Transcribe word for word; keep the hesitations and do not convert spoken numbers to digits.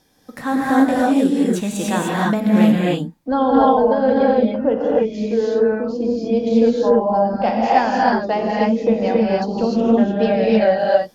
康高 A U 前斜杠 Mandarin。那我们的研课题是呼吸机是否能改善不担心睡眠呼吸中止症病人